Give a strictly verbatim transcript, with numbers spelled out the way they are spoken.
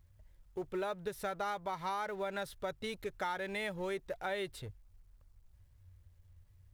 उपलब्ध सदाबहार वनस्पतिक कारणेँ होइत अछि।